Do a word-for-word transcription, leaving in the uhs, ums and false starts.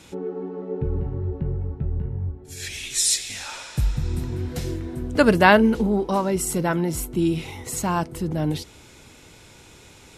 Dobar dan u ovaj sedamnaesti sat današnji.